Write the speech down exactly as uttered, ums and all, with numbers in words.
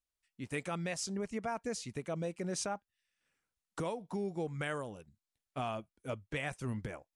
You think I'm messing with you about this? You think I'm making this up? Go Google Maryland uh, a bathroom bill.